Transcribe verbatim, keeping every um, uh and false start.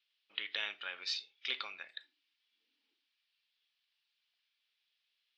Data and privacy. Click on that.